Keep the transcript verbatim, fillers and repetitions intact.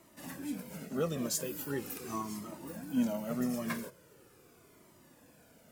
really mistake free. Um, you know, everyone